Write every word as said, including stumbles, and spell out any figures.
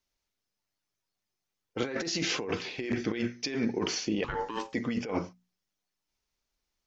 Rhedais i ffwrdd heb ddweud dim wrthi am beth ddigwyddodd.